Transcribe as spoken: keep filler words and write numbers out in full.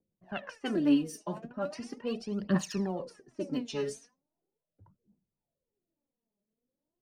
facsimiles of the participating astronauts' signatures.